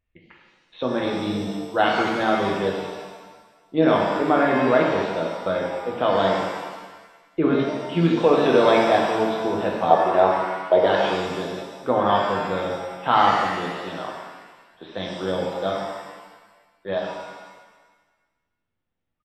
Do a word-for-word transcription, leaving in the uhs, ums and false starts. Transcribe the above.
So many of these rappers now, they just, you know, they might not even write their stuff, but it felt like it was, he was closer to like that old school hip hop, you know, like actually just going off of the top and just, you know, just saying real stuff. Yeah.